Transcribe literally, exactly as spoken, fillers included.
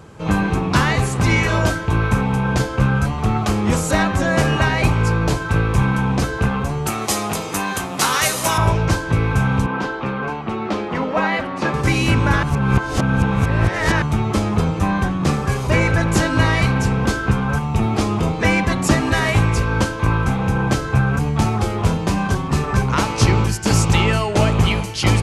I steal your satellite. I want your wife to be my yeah. Baby tonight, baby tonight, I'll choose to steal what you choose.